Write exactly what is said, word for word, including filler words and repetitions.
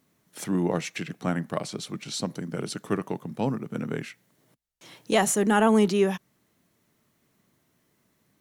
through our strategic planning process, which is something that is a critical component of innovation. Yeah, so not only do you